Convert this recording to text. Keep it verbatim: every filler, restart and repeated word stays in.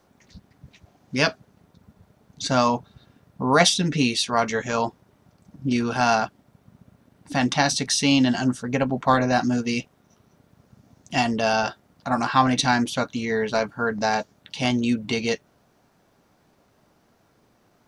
Yep. So, rest in peace, Roger Hill. You, uh, fantastic scene, an unforgettable part of that movie. And, uh, I don't know how many times throughout the years I've heard that, "Can you dig it?"